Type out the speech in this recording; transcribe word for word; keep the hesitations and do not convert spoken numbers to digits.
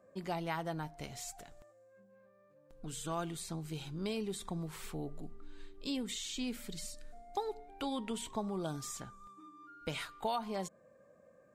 migalhada na testa. Os olhos são vermelhos como fogo e os chifres pontudos como lança. Percorre as